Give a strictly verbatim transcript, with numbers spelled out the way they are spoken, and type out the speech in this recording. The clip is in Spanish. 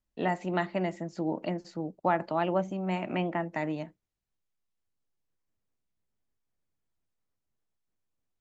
las imágenes en su, en su cuarto. Algo así me, me encantaría.